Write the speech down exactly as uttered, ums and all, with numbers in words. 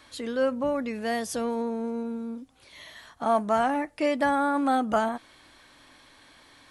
sur le bord du vaisseau. Embarque dans ma barque.